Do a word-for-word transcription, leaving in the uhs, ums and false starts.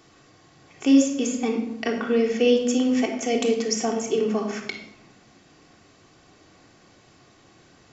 This is an aggravating factor due to sums involved.